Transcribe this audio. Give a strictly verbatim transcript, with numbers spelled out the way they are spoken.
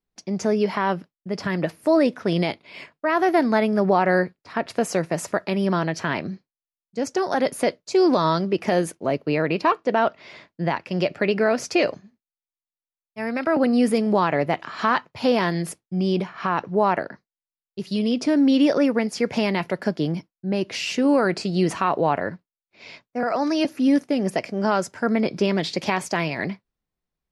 until you have the time to fully clean it, rather than letting the water touch the surface for any amount of time. Just don't let it sit too long because, like we already talked about, that can get pretty gross too. Now remember, when using water, that hot pans need hot water. If you need to immediately rinse your pan after cooking, make sure to use hot water. There are only a few things that can cause permanent damage to cast iron.